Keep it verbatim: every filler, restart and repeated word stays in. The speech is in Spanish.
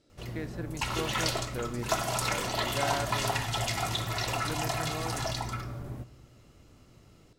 que hacer mis cosas, pero mira, simplemente no.